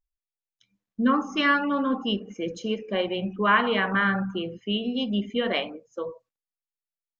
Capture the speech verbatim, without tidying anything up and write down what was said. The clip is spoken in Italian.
Non si hanno notizie circa eventuali amanti e figli di Fiorenzo.